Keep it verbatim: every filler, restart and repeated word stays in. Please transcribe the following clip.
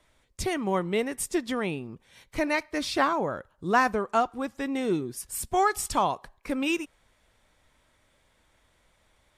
ten more minutes to dream. Connect the shower. Lather up with the news. Sports talk. Comedian.